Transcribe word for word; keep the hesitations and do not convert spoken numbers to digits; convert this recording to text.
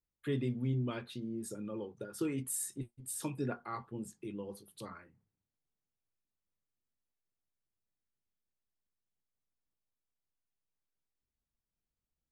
play the win matches and all of that. So it's it's something that happens a lot of time.